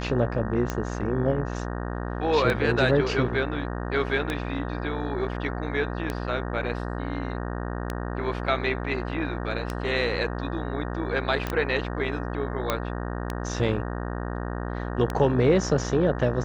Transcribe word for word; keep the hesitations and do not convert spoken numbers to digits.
na cabeça assim, mas... Pô, é verdade, eu, eu, vendo, eu vendo os vídeos eu, eu fiquei com medo disso, sabe? Parece que, que eu vou ficar meio perdido, parece que é, é tudo muito, é mais frenético ainda do que o Overwatch. Sim. No começo, assim, até você